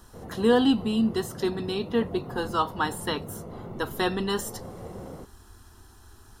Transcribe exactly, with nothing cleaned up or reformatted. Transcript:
clearly being discriminated because of my sex, the feminist